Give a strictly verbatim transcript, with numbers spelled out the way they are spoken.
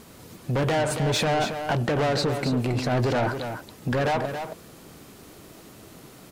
badaaf meeshaa adda baasuuf gingilchaa jira. Garaab